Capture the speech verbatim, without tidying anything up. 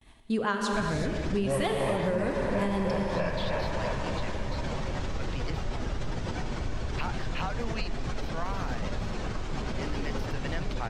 You asked for her, we sent for her, and... How, how do we thrive in the midst of an empire?